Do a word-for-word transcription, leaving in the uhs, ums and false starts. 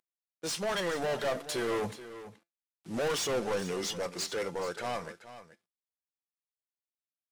This morning we woke up to more sobering news about the state of our economy.